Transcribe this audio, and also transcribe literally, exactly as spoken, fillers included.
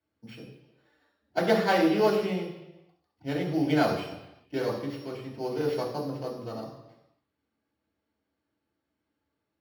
میشه. اگه حقیقی باشین یعنی حقوقی نباشین، گرافیک باشین، توضیح احساسات مثال میزنم،